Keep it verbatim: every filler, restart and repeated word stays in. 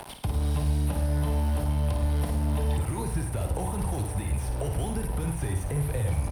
Rozenstad Ochtendgodsdienst op honderd punt zes F M.